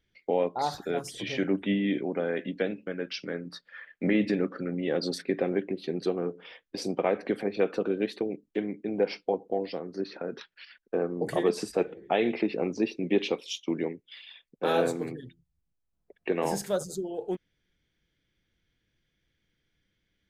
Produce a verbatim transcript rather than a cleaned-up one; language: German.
Ach, Sport, äh, krass, okay. Psychologie oder Eventmanagement, Medienökonomie. Also es geht dann wirklich in so eine bisschen breit gefächertere Richtung im, in der Sportbranche an sich halt. Ähm, aber Okay. es ist halt eigentlich an sich ein Wirtschaftsstudium. Ah, super, Ähm, okay. Es ist genau. quasi so